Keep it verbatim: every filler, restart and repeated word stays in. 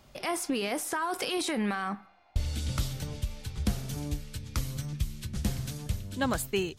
SBS south एशियनमा। नमस्ते,